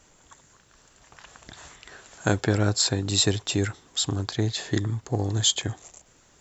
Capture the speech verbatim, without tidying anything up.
операция дезертир смотреть фильм полностью